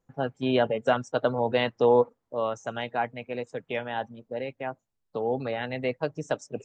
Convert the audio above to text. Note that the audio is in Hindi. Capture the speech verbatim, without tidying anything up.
था कि अब एग्जाम्स खत्म हो गए तो अ, समय काटने के लिए छुट्टियों में आदमी करे क्या। तो मैंने देखा कि सब्सक्रिप्शन